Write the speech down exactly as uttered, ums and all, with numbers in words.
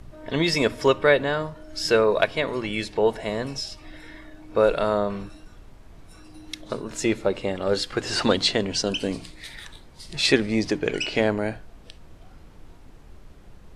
And I'm using a flip right now, so I can't really use both hands, but um, let's see if I can. I'll just put this on my chin or something. I should have used a better camera.